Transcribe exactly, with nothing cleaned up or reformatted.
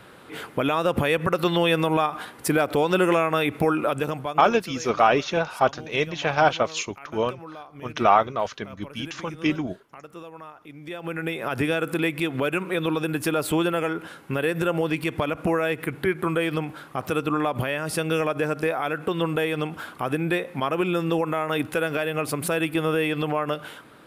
വല്ലാതെ ഭയപ്പെടുത്തുന്നു എന്നുള്ള ചില തോന്നലുകളാണ് ഇപ്പോൾ അദ്ദേഹം Alle diese Reiche hatten ähnliche Herrschaftsstrukturen und lagen auf dem Gebiet von Belu. അടുത്ത തവണ ഇന്ത്യ മുന്നണി അധികാരത്തിലേക്ക് വരും എന്നുള്ളതിന്റെ ചില സൂചനകൾ നരേന്ദ്രമോദിക്ക് പലപ്പോഴായി കിട്ടിയിട്ടുണ്ട് എന്നും അത്തരത്തിലുള്ള ഭയാശങ്കകൾ അദ്ദേഹത്തെ അലട്ടുന്നുണ്ട് എന്നും അതിന്റെ മറവിൽ നിന്നുകൊണ്ടാണ് ഇത്തരം കാര്യങ്ങൾ സംസാരിക്കുന്നത് എന്നുമാണ്